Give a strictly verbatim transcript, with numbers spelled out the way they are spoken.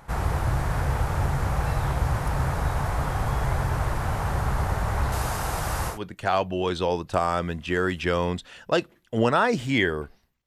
With the Cowboys all the time and Jerry Jones. Like, when I hear